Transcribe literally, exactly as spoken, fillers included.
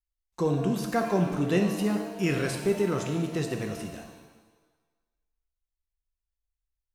Conduzca con prudencia y respete los límites de velocidad.